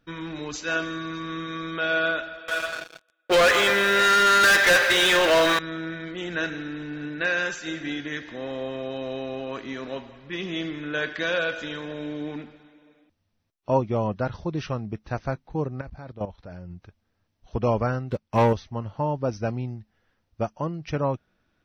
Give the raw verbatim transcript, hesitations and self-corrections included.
مسمى وإن كثيرا من الناس بلقاء ربهم لکافرون. آیا در خودشان به تفکر نپرداختند؟ خداوند آسمانها و زمین و آنچه را